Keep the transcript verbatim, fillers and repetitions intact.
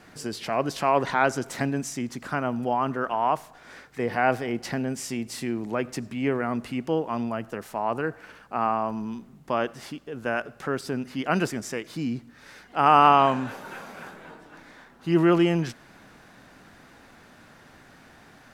This child, this child has a tendency to kind of wander off. They have a tendency to like to be around people, unlike their father. Um, but he, that person, he, I'm just going to say he, um, he really enjoys